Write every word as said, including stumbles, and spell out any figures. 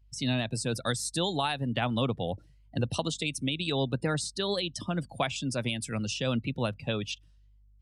sixty-nine episodes are still live and downloadable, and the published dates may be old, but there are still a ton of questions I've answered on the show and people I've coached.